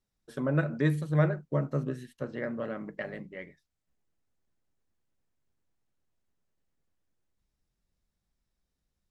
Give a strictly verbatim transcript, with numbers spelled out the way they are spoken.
semana, de esta semana, ¿cuántas veces estás llegando a la, a la embriaguez?